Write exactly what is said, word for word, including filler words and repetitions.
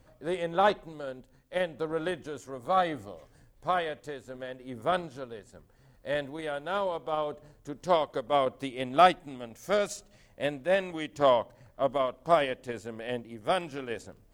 the Enlightenment and the religious revival, pietism and evangelism. And we are now about to talk about the Enlightenment first, and then we talk about pietism and evangelism.